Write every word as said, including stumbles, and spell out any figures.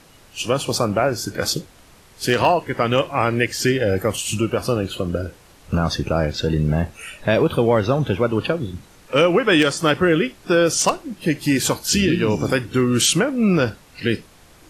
Souvent, soixante balles, c'est assez. C'est rare que t'en as en excès euh, quand tu tues deux personnes avec soixante balles. Non, c'est clair, solidement. Euh, outre Warzone, t'as joué à d'autres choses? Euh, oui, ben, il y a Sniper Elite cinq qui est sorti oui. il y a peut-être deux semaines. Je l'ai